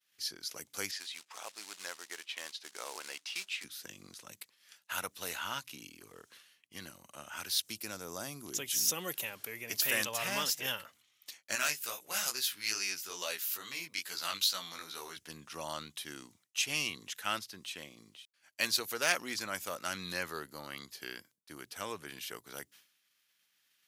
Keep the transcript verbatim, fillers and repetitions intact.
places, like places you probably would never get a chance to go, and they teach you things like how to play hockey or, you know, uh, how to speak another language. It's like summer camp. You're getting paid fantastic. a lot of money. Yeah. And I thought, wow, this really is the life for me, because I'm someone who's always been drawn to change, constant change. And so for that reason, I thought I'm never going to do a television show, because I